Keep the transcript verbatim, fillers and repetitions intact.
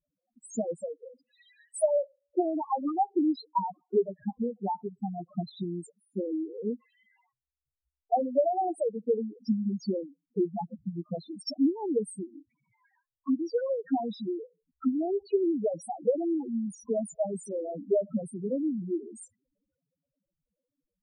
So, so good. So, Karina, I want to finish up with a couple of rapid fire questions for you. And what I want to say before we get into these rapid fire questions, so you are listening, I just want to encourage you, go to your website, whether you use Squarespace or WordPress or whatever you use,